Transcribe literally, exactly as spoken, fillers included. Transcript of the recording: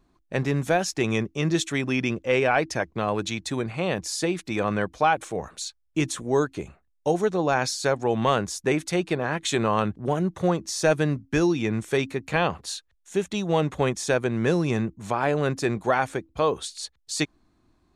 and investing in industry-leading A I technology to enhance safety on their platforms. It's working. Over the last several months, they've taken action on one point seven billion fake accounts, fifty-one point seven million violent and graphic posts,